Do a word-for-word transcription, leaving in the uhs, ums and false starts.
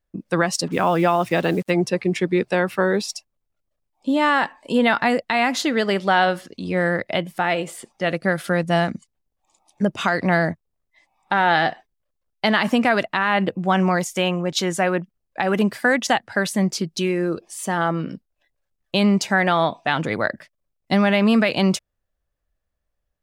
the rest of y'all, y'all, if you had anything to contribute there first. Yeah, you know, I, I actually really love your advice, Dedeker, for the the partner. Uh, and I think I would add one more thing, which is I would I would encourage that person to do some internal boundary work. And what I mean by internal